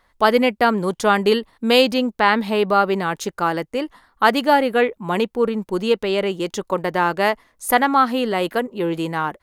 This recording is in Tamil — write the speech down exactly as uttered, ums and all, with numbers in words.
பதினெட்டாம் நூற்றாண்டில் மெய்டிங்கு பாம்ஹெய்பாவின் ஆட்சிக் காலத்தில் அதிகாரிகள் மணிப்பூரின் புதிய பெயரை ஏற்றுக்கொண்டதாக சனமாஹி லைகன் எழுதினார்.